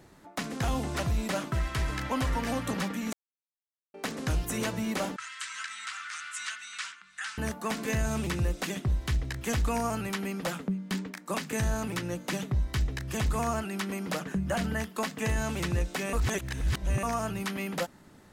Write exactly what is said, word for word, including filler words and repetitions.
Oh, Habiba, uno con otro movies. Auntie Habiba, ne konke amineke, ke ko animimba, konke amineke, ke ko animimba, dan ne konke amineke, ke ko animimba.